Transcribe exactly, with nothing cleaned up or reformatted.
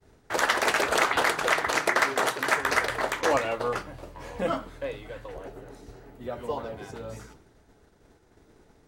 Whatever. Hey, you got the light. You got the light.